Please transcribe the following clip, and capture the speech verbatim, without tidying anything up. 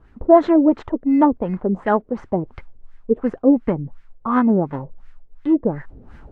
pleasure which took nothing from self-respect, which was open, honorable, eager,